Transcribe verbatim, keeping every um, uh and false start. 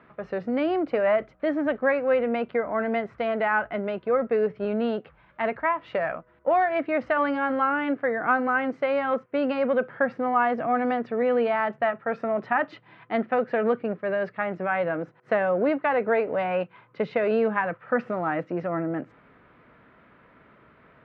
officer's name to it, this is a great way to make your ornament stand out and make your booth unique at a craft show. Or if you're selling online for your online sales, being able to personalize ornaments really adds that personal touch, and folks are looking for those kinds of items. So we've got a great way to show you how to personalize these ornaments.